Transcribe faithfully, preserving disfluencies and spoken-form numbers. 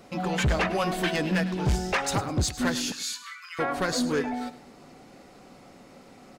Ankles got one for your necklace. Time is precious. So press with